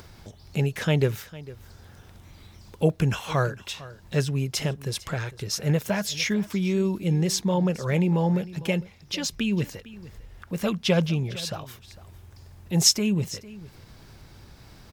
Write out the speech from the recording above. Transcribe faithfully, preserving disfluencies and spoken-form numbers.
any kind of kind of open heart as we attempt this practice. And if that's true for you in this moment or any moment, again, just be with it without judging yourself and stay with it.